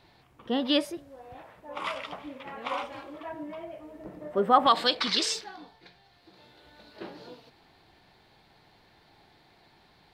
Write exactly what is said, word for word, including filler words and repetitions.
Quem disse? Foi vovó, foi que disse?